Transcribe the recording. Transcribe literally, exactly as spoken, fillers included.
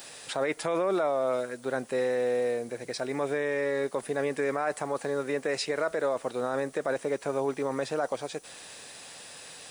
Sabéis todos, lo, durante desde que salimos de confinamiento y demás, estamos teniendo dientes de sierra, pero afortunadamente parece que estos dos últimos meses la cosa se...